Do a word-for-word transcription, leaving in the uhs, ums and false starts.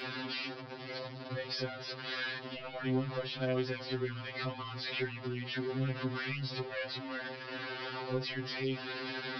Makes sense. You know, Marty, one question I always ask everybody when they come on security breach or when it pertains to ransomware. What's your take